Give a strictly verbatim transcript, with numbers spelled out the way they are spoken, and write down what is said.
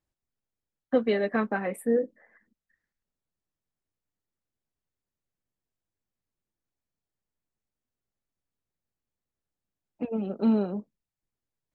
特别的看法还是嗯嗯